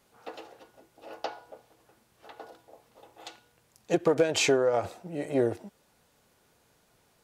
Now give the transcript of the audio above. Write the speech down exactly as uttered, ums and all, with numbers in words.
It prevents your, uh, your